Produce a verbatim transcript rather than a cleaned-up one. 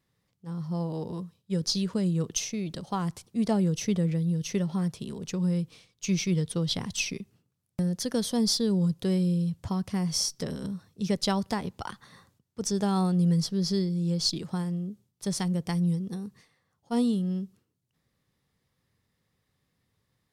然后有机会有趣的话题，遇到有趣的人有趣的话题，我就会继续的做下去。呃，这个算是我对 podcast 的一个交代吧。不知道你们是不是也喜欢这三个单元呢？欢迎